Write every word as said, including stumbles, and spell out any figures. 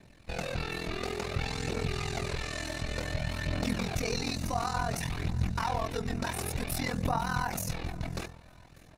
Give me daily vlogs, I want them in my subscription box.